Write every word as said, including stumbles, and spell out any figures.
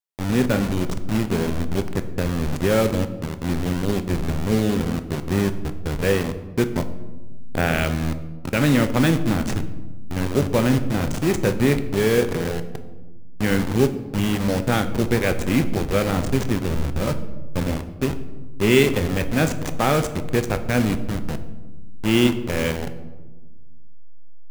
On est dans le dossier du groupe Capital Média, donc les journaux, les journaux, le Médiavis, le Soleil, tout ça. Euh, évidemment, il y a un problème financier. Il y a un gros problème financier, c'est-à-dire que euh, il y a un groupe qui est monté en coopérative pour relancer ces journaux-là, comme on sait. Et euh, maintenant, ce qui se passe, c'est que ça prend des fonds. Et euh,